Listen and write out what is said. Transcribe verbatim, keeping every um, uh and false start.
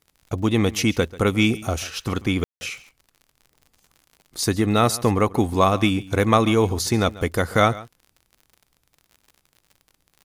a budeme čítať prvý až štvrtý verš. V sedemnástom roku vlády Remaliovho syna Pekacha